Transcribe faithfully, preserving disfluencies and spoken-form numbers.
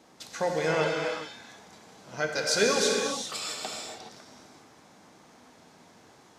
Probably aren't. I hope that seals.